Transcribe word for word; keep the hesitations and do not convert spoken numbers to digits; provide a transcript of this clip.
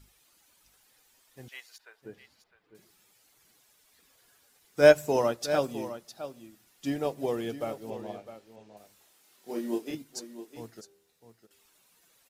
And Jesus says this. Therefore I tell you, do not worry about your life, what you will eat or drink.